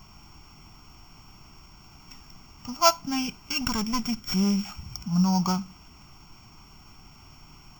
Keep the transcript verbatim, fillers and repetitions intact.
Платные игры для детей много.